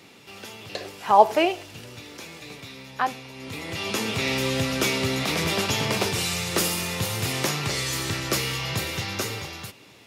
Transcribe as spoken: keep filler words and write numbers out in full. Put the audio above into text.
healthy, and